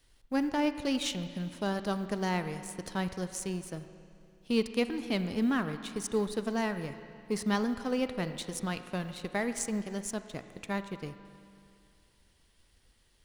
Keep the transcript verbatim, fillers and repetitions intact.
When Diocletian conferred on Galerius the title of Caesar, he had given him in marriage his daughter Valeria, whose melancholy adventures might furnish a very singular subject for tragedy.